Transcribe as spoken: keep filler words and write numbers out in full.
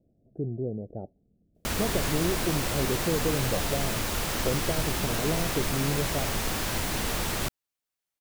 ขึ้นด้วยนะครับนอกจากนี้คุณไอเดเชอร์ก็ยังบอกว่าผลการศึกษาล่าสุดนี้นะครับ